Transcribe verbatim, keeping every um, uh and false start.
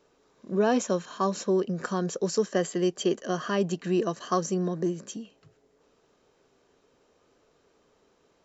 rise of household incomes also facilitate a high degree of housing mobility